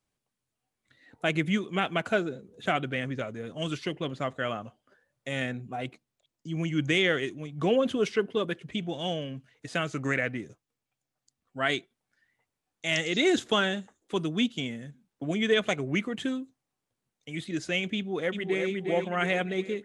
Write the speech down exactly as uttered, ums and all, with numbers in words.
Like if you, my, my cousin, shout out to Bam, he's out there, owns a strip club in South Carolina. And like you, when you're there, it, when going to a strip club that your people own, it sounds a great idea, right? And it is fun for the weekend, but when you're there for like a week or two, and you see the same people every people day, every day walking around half naked,